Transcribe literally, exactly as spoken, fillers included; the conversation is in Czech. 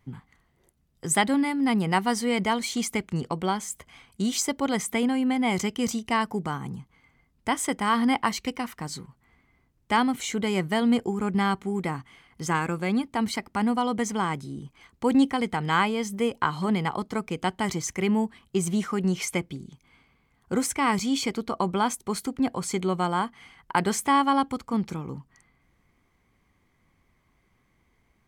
Za Donem na ně navazuje další stepní oblast, jíž se podle stejnojmenné řeky říká Kubáň. Ta se táhne až ke Kavkazu. Tam všude je velmi úrodná půda, zároveň tam však panovalo bezvládí. Podnikali tam nájezdy a hony na otroky Tataři z Krymu i z východních stepí. Ruská říše tuto oblast postupně osidlovala a dostávala pod kontrolu.